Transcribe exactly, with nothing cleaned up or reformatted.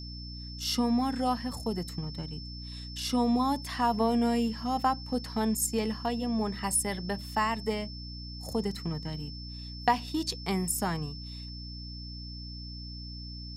شما راه خودتونو دارید. شما توانایی ها و پتانسیل های منحصر به فرد خودتونو دارید و هیچ انسانی